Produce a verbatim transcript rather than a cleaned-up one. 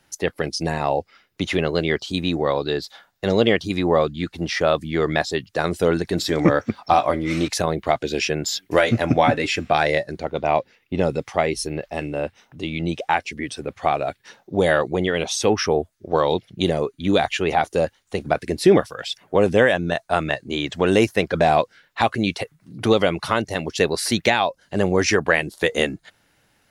difference now between a linear T V world is in a linear T V world, you can shove your message down the throat of the consumer uh, on your unique selling propositions, right? And why they should buy it and talk about, you know, the price and, and the, the unique attributes of the product. Where when you're in a social world, you know, you actually have to think about the consumer first. What are their unmet, unmet needs? What do they think about? How can you t- deliver them content which they will seek out? And then where's your brand fit in?